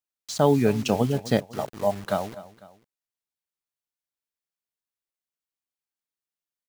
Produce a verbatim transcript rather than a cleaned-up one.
收養咗一隻流浪狗